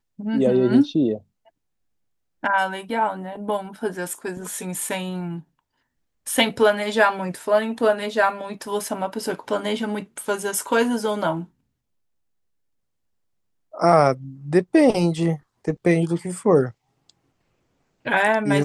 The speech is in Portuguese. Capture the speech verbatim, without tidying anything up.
E aí a Uhum. gente ia. Ah, legal, né? Bom fazer as coisas assim sem, sem planejar muito. Falando em planejar muito, você é uma pessoa que planeja muito pra fazer as coisas ou não? Ah, depende. Depende do que for. É, E